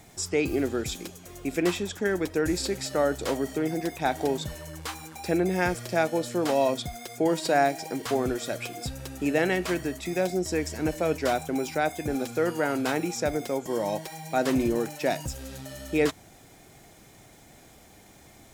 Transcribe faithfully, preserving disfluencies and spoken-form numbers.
State University. He finished his career with thirty-six starts, over three hundred tackles, ten point five tackles for loss, four sacks, and four interceptions. He then entered the two thousand six N F L Draft and was drafted in the third round, ninety-seventh overall, by the New York Jets. He has